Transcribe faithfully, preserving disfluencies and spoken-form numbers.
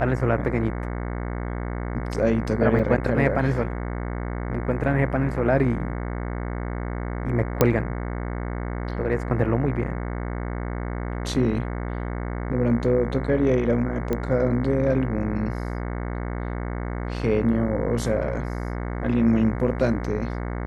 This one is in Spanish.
Panel solar pequeñito. Ahí toca. Pero me encuentran ese panel solar. Me encuentran ese panel solar y. Y me cuelgan. Podría esconderlo muy bien. Sí. De pronto tocaría ir a una época donde algún genio, o sea, alguien muy importante